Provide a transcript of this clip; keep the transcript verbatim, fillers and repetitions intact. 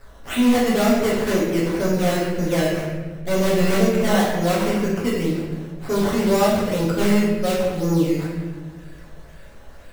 She had a dog that could get some guys together, and when another cat wanted to city, so she lost and couldn't but lose.